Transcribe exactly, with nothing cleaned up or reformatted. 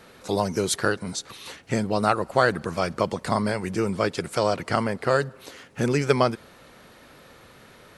along those curtains. And while not required to provide public comment, we do invite you to fill out a comment card and leave them on the